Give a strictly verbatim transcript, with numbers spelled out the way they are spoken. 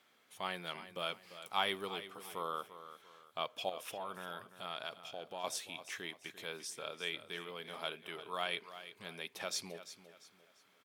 find them, but I really prefer uh, Paul Farner uh, at Paul Boss Heat Treat because uh, they, they really know how to do it right, and they test multiple